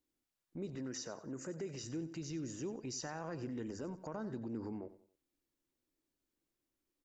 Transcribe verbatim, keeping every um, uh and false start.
Mi d-nusa, nufa-d agezdu n Tizi Uzzu, yesɛa agellel d ameqqran deg unegmu.